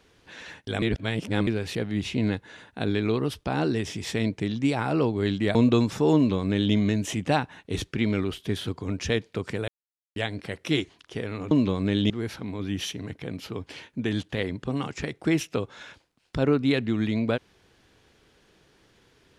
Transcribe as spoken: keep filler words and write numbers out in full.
La camisa si avvicina alle loro spalle, si sente il dialogo e il dialogo fondo in fondo nell'immensità esprime lo stesso concetto che la Bianca Che, che erano nelle due famosissime canzoni del tempo, no? Cioè questo parodia di un linguaggio